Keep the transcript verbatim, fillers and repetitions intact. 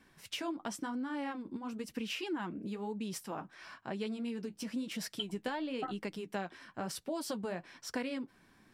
В чем основная, может быть, причина его убийства? Я не имею в виду технические детали и какие-то способы, скорее